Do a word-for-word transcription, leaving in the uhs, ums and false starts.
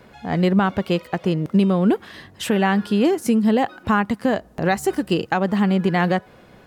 නිර්මාපකයෙක් අතින් නිම වුණු ශ්‍රී ලාංකීය සිංහල පාඨක රසකගේ අවධානය දිනාගත්